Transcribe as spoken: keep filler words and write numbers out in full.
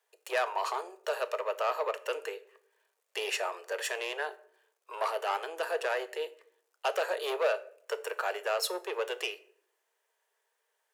इत्या महान्तः पर्वताः वर्तन्ते तेषां दर्शनेन महदानन्दः जायते। अतः एव तत्र कालिदासोऽपि वदति